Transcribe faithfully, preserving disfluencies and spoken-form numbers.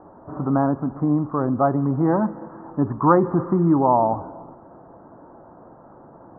To the management team for inviting me here. It's great to see you all.